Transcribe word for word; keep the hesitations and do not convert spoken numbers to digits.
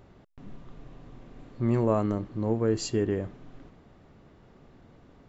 милана новая серия